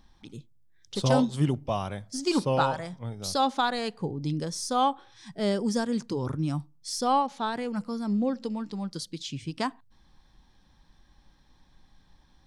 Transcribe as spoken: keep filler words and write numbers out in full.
Cioè, so un... sviluppare. Sviluppare, so, esatto. so fare coding, so eh, usare il tornio, so fare una cosa molto molto molto specifica.